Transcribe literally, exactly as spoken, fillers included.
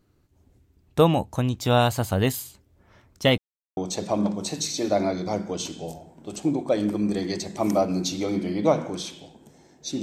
どうもこんにちは、笹です。자, 재판받고 채찍질 당하기도 할 것이고 또 총독과 임금들에게 재판받는 지경이 되기도 할 것이고